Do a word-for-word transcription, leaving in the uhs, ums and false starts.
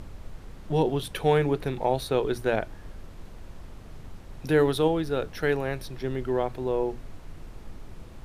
what was toying with him also is that there was always a Trey Lance and Jimmy Garoppolo